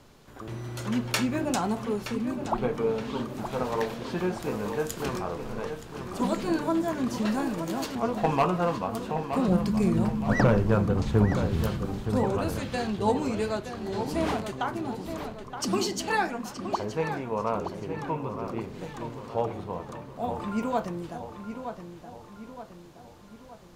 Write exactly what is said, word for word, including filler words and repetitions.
아니 미백은 안 아파서 미백은 좀 불편하거나 치를 수 있는 헬스면 바로 그래. 저 같은 환자는 진상이에요? 아니 겁 많은 사람 많죠. 그럼 어떻게 해요? 아까 얘기한 대로 재운다 얘기한 대로 재운다. 저 어렸을 때는 너무 이래가지고 선생님한테 딱이 맞았어요. 정신 차려 이러면서 정신 차려. 잘생기거나 이렇게 예쁜 분들이 더 무서워하더라고요. 어 위로가 됩니다. 위로가 됩니다. 위로가 됩니다.